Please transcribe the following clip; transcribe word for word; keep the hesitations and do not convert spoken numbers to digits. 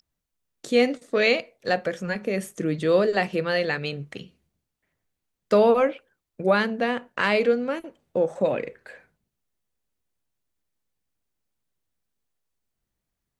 ¿Quién fue la persona que destruyó la gema de la mente? ¿Thor, Wanda, Iron Man o Hulk?